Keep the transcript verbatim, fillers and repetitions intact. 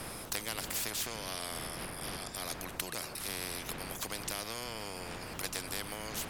tengan acceso a, a, a la cultura. Eh, como hemos comentado, pretendemos